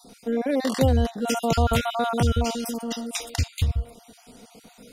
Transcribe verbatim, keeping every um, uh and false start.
जगा।